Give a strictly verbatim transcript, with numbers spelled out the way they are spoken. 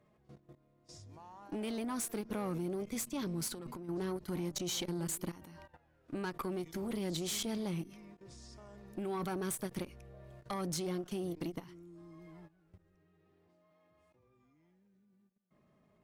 Nelle nostre prove non testiamo solo come un'auto reagisce alla strada, ma come tu reagisci a lei. Nuova Mazda tre, oggi anche ibrida.